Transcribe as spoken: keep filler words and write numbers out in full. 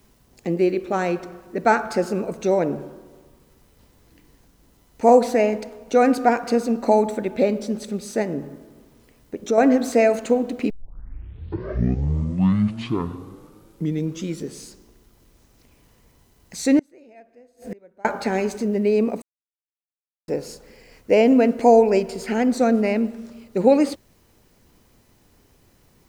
And they replied, "The baptism of John." Paul said, John's baptism called for repentance from sin, but John himself told the people, meaning Jesus. As soon as they heard this, they were baptized in the name of Jesus. Then when Paul laid his hands on them, the Holy Spirit